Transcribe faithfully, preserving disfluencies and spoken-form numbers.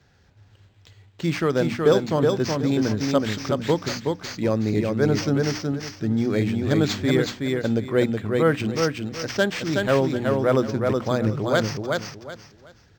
Kishore then Kishore built on this theme in his subsequent books, books Beyond the Age of Innocence, The New Asian Hemisphere, and The Great Convergence, essentially heralding the relative decline of the West.